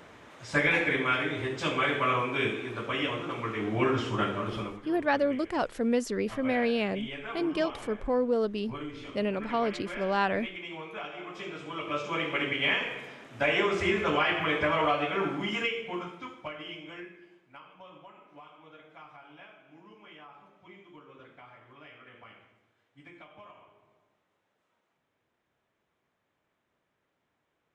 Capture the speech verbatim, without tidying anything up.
You would rather look out for misery for Marianne and guilt for poor Willoughby than an apology for the latter.